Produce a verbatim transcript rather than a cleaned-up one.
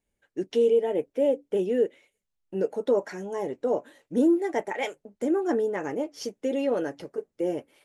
受け入れられてっていうのことを考えると、みんなが誰でもがみんながね、知ってるような曲って、